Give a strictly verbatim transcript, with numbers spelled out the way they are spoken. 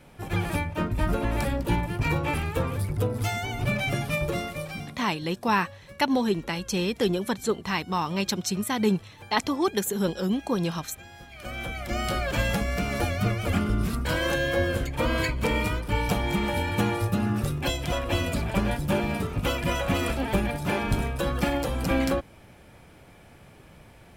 Thải lấy quà, các mô hình tái chế từ những vật dụng thải bỏ ngay trong chính gia đình đã thu hút được sự hưởng ứng của nhiều học sinh.